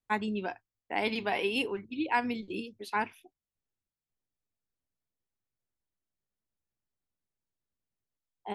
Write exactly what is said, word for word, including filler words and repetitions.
عليني بقى، تعالي بقى، ايه قولي لي اعمل ايه، مش عارفه.